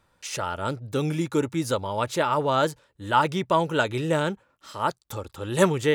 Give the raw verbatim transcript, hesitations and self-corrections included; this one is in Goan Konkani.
शारांत दंगली करपी जमावाचे आवाज लागीं पावंक लागिल्ल्यान हात थरथरले म्हजे.